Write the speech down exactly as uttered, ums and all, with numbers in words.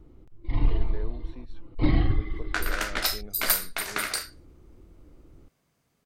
Eleusis fue incorporada apenas durante el